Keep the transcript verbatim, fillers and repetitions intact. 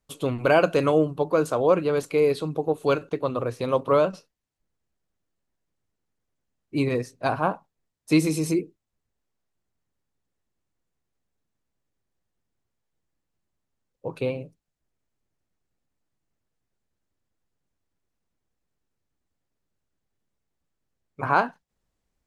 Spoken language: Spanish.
acostumbrarte, ¿no? Un poco al sabor, ya ves que es un poco fuerte cuando recién lo pruebas y des, ajá, sí, sí, sí, sí, ok, ajá,